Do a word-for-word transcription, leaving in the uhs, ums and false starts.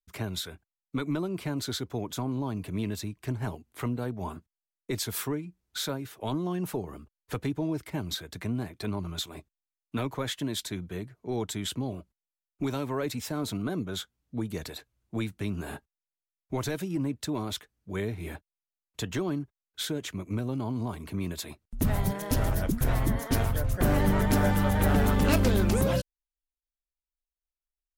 Cancer, Macmillan Cancer Support's online community can help from day one. It's a free, safe online forum for people with cancer to connect anonymously. No question is too big or too small. With over eighty thousand members, we get it. We've been there. Whatever you need to ask, we're here. To join, search Macmillan Online Community.